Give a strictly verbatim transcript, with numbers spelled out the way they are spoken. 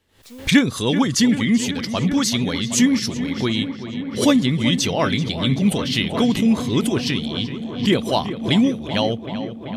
任何未经允许的传播行为均属违规。欢迎与九二零影音工作室沟通合作事宜，电话零五五幺